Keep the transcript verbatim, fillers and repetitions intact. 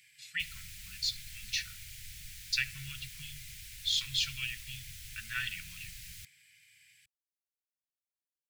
three components of culture: technological, sociological, and ideological.